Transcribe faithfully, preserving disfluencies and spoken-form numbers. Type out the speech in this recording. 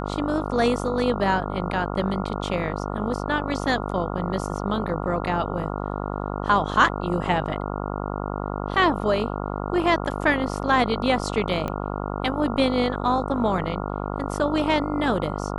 She moved lazily about and got them into chairs, and was not resentful when Missus Munger broke out with, "How hot you have it!" "Have we? We had the furnace lighted yesterday, and we've been in all the morning, and so we hadn't noticed.